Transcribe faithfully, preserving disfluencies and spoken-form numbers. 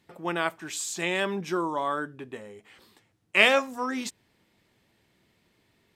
went after Sam Girard today. Every